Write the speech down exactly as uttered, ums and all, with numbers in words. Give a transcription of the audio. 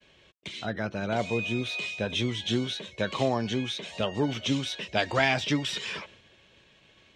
I got that apple juice, that juice juice, that corn juice, that roof juice, that grass juice.